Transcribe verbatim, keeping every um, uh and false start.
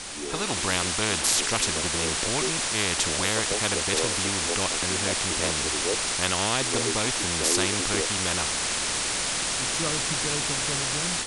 The little brown bird strutted with an important air to where it had a better view of Dot and her companion, and eyed them both in the same perky manner. Would you like to go to them again?